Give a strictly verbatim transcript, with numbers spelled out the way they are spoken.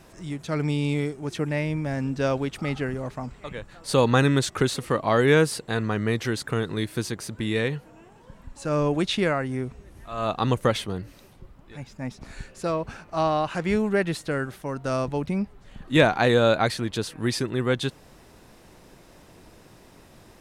You telling me what's your name and uh, which major you are from? Okay, so my name is Christopher Arias, and my major is currently Physics B A. So which year are you? Uh, I'm a freshman. Nice, nice. So uh, have you registered for the voting? Yeah, I uh, actually just recently registered.